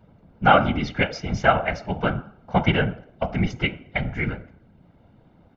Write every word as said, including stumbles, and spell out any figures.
Now he describes himself as open, confident, optimistic, and driven.